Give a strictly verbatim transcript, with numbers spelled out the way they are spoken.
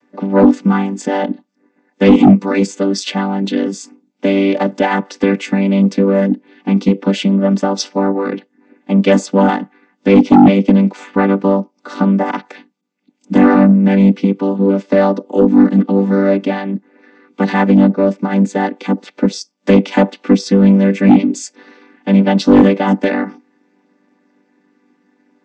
growth mindset. They embrace those challenges. They adapt their training to it and keep pushing themselves forward. And guess what? They can make an incredible comeback. There are many people who have failed over and over again, but having a growth mindset, kept pers- they kept pursuing their dreams, and eventually they got there.